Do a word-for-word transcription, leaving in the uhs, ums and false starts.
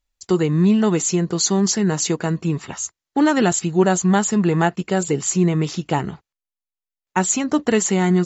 de mil novecientos once nació Cantinflas, una de las figuras más emblemáticas del cine mexicano. A ciento trece años